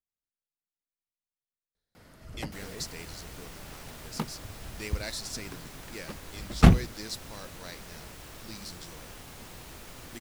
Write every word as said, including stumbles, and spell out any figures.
in various stages of building my own business. They would actually say to me, yeah, enjoy this part right now. Please enjoy it.